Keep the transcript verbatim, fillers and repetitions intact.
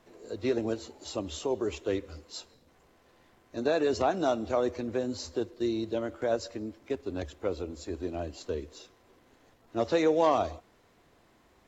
dealing with some sober statements. And that is, I'm not entirely convinced that the Democrats can get the next presidency of the United States. And I'll tell you why.